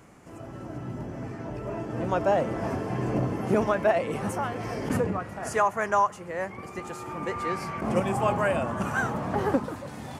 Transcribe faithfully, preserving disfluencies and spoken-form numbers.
In my bay. You're my bay. That's right. See our friend Archie here. It's just from bitches. Do you want his vibrator?